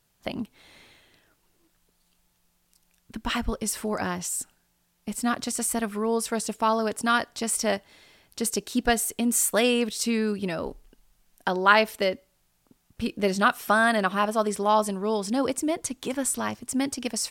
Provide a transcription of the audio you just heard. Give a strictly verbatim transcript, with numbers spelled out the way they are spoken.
thing. The Bible is for us. It's not just a set of rules for us to follow. It's not just to just to keep us enslaved to, you know, a life that that is not fun and has all these laws and rules. No, it's meant to give us life. It's meant to give us